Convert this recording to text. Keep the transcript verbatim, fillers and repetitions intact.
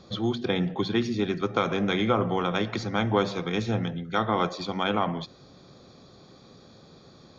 uus trend, kus reisiselid võtavad endaga igale poole väikese mänguasja või eseme ning jagavad siis oma elamusi.